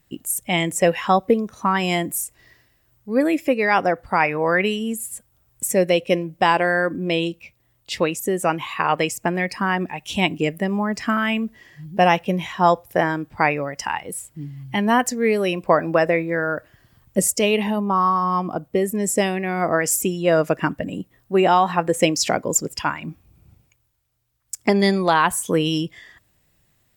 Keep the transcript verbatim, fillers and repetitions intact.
And so helping clients really figure out their priorities so they can better make choices on how they spend their time. I can't give them more time, mm-hmm. but I can help them prioritize. Mm-hmm. And that's really important, whether you're a stay-at-home mom, a business owner, or a C E O of a company. We all have the same struggles with time. And then lastly,